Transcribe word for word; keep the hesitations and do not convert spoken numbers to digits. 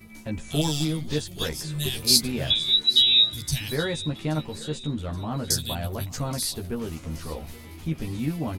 and four-wheel disc brakes with A B S. Various mechanical systems are monitored by electronic stability control, keeping you on